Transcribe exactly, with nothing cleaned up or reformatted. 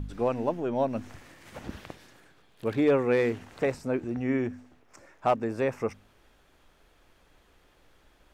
It's gone a lovely morning. We're here uh, testing out the new Harley Zephyr